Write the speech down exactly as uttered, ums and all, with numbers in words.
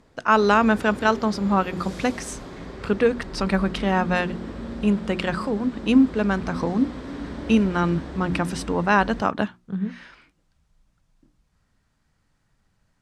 Alla, men framförallt de som har en komplex produkt som kanske kräver integration, implementation innan man kan förstå värdet av det. Mm.